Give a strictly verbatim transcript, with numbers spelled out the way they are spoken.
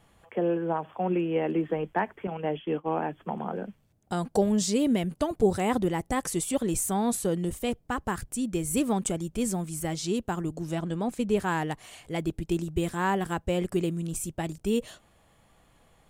quels en seront les, les impacts, puis on agira à ce moment-là. Un congé, même temporaire, de la taxe sur l'essence ne fait pas partie des éventualités envisagées par le gouvernement fédéral. La députée libérale rappelle que les municipalités